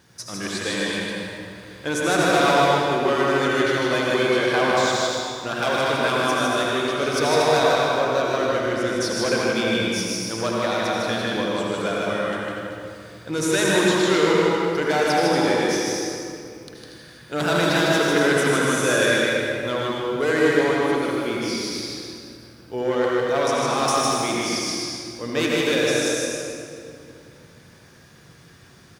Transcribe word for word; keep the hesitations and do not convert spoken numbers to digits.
Understand. And it's not about the word in the original language or how it's, you know, how it's pronounced in that language, but it's all about what that word represents and what it means and what God's intent was with that word. And the same holds true for God's holy days. You know, how many times have we heard someone say, you know, where are you going for the feast? Or that was an awesome feast. Or make this.